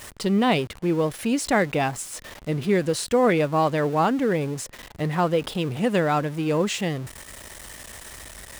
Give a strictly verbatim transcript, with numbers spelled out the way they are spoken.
Tonight we will feast our guests and hear the story of all their wanderings and how they came hither out of the ocean.